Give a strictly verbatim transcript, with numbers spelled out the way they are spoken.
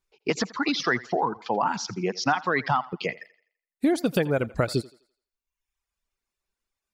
It's a pretty straightforward philosophy. It's not very complicated. Here's the thing that impresses